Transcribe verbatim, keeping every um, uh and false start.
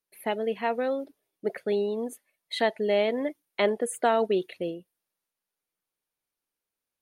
Family Herald, Maclean's, Chatelaine and the Star Weekly.